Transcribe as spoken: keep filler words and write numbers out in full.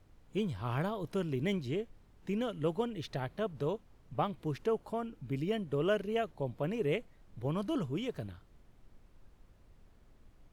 ᱤᱧ ᱦᱟᱦᱟᱲᱟ ᱩᱛᱟᱹᱨ ᱞᱤᱱᱟᱹᱧ ᱡᱮ ᱛᱤᱱᱟᱹᱜ ᱞᱚᱜᱚᱱ ᱥᱴᱟᱨᱴᱟᱯ ᱫᱚ ᱵᱟᱝ ᱯᱩᱥᱴᱟᱹᱣ ᱠᱷᱚᱱ ᱵᱤᱞᱤᱭᱚᱱ ᱰᱚᱞᱟᱨ ᱨᱮᱭᱟᱜ ᱠᱳᱢᱯᱟᱱᱤ ᱨᱮ ᱵᱚᱱᱚᱫᱚᱞ ᱦᱩᱭ ᱟᱠᱟᱱᱟ ᱾